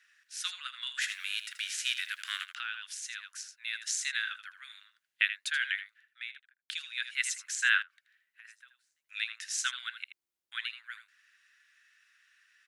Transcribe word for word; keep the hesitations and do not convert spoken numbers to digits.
Sola motioned me to be seated upon a pile of silks near the center of the room, and turning, made a peculiar hissing sound, as though signaling to someone in the adjoining room.